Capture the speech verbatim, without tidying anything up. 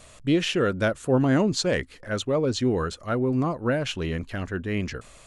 Be assured that for my own sake, as well as yours, I will not rashly encounter danger.